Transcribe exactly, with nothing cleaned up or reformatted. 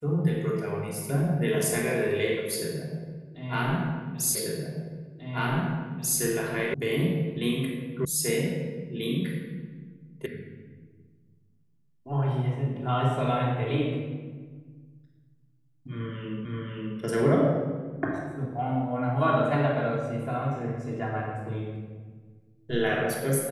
Del protagonista de la saga de The Legend of Zelda. A. Zelda. A. Zelda Hyrule. B. Link. C. Link. D. Oye, ese- no, es solamente Link. Mm, mm, ¿estás seguro? Supongo, no he jugado Zelda, pero sí, solamente se, se llama este Link. La respuesta